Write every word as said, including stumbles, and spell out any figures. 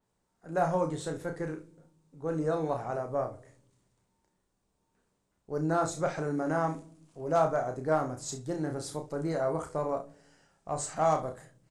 لا هوجس الفكر قل لي الله على بابك. والناس بحر المنام ولا بعد قامت، سجل نفس في الطبيعة واختر أصحابك.